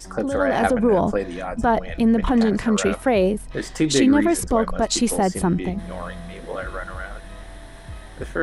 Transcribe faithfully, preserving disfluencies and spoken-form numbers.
little as a rule, but in the pungent country phrase, she never spoke, but she said something.